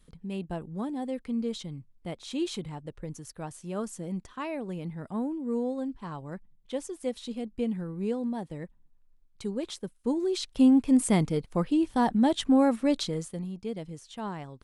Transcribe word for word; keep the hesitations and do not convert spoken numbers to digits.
made but one other condition, that she should have the Princess Graciosa entirely in her own rule and power, just as if she had been her real mother, to which the foolish king consented, for he thought much more of riches than he did of his child.